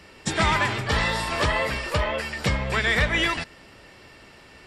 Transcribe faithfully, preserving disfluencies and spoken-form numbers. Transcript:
Whenever you